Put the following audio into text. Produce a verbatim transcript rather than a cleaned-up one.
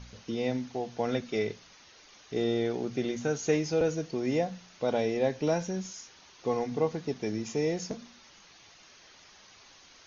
tiempo, ponle que eh, utilizas seis horas de tu día para ir a clases con un profe que te dice eso,